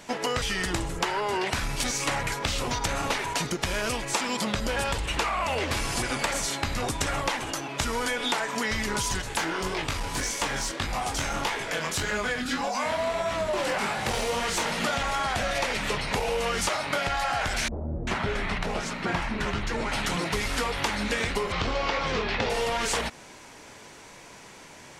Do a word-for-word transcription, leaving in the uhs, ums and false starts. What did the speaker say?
Superhero, just like a showdown. Keep the pedal to the metal. Go! We're the best, no doubt. Doing it like we used to do. This is our town, and I'm telling you all. The boys are back. Hey, the boys are back. Hey, the boys are back. Gonna do it. Gonna wake up the neighborhood. The boys are back.